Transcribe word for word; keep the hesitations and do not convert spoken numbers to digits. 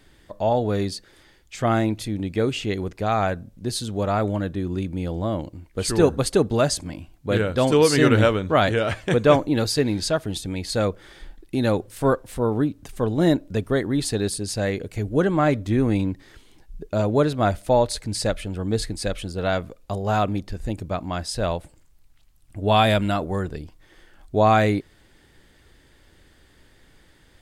Always trying to negotiate with God. This is what I want to do. Leave me alone, but sure. still, but still bless me. But yeah, don't still let me go to me. heaven, right? Yeah. But don't you know send any sufferings to me. So, you know, for for re, for Lent, the Great Reset is to say, okay, what am I doing? Uh, what is my false conceptions or misconceptions that I've allowed me to think about myself? Why I'm not worthy? Why?